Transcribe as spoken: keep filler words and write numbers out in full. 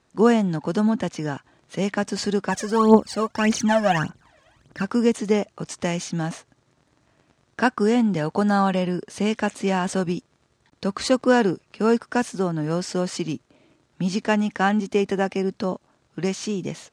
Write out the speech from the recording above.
ごえんの子どもたちが生活する活動を紹介しながら、隔月でお伝えします。各園で行われる生活や遊び、特色ある教育活動の様子を知り、身近に感じていただけると嬉しいです。